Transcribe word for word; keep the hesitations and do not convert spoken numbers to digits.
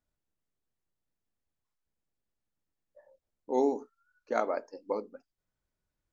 ओह, क्या बात है, बहुत बढ़िया।